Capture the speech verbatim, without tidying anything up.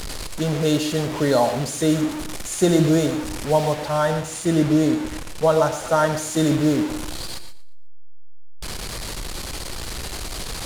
in Haitian Creole. We say celebrate. One more time, celebrate. One last time, celebrate.